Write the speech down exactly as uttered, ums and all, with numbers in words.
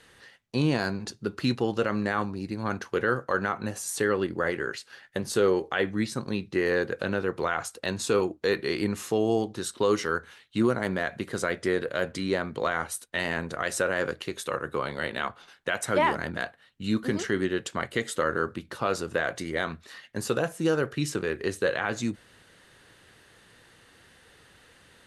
And the people that I'm now meeting on Twitter are not necessarily writers. And so I recently did another blast. And so it, in full disclosure, you and I met because I did a D M blast and I said I have a Kickstarter going right now. That's how yeah. you and I met. You mm-hmm. contributed to my Kickstarter because of that D M. And so that's the other piece of it, is that as you